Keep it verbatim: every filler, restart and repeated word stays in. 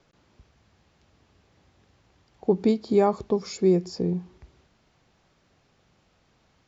купить яхту в швеции